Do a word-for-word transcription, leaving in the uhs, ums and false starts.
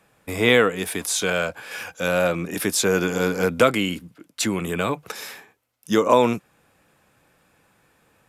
hear if it's uh, um, if it's a, a, a Dougie tune, you know, your own